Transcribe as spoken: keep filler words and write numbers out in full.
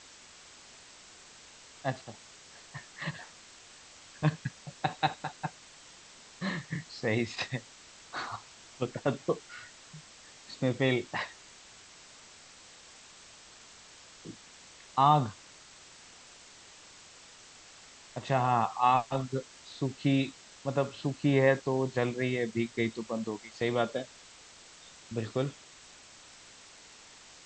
अच्छा। सही से। हाँ, बता दो। इसमें फेल। आग। अच्छा हाँ, आग सूखी, मतलब सूखी है तो जल रही है, भीग गई तो बंद होगी, सही बात है। बिल्कुल।